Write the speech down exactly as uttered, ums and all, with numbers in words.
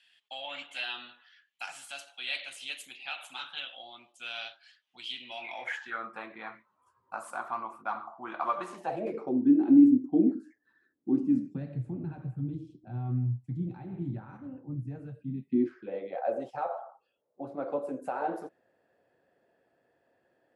Und ähm, das ist das Projekt, das ich jetzt mit Herz mache und äh, wo ich jeden Morgen aufstehe und denke, das ist einfach nur verdammt cool. Aber bis ich da hingekommen bin, an diesem Punkt, wo ich dieses Projekt gefunden hatte, für mich ähm, vergingen einige Jahre und sehr, sehr viele Fehlschläge. Also ich habe, um es mal kurz in Zahlen zu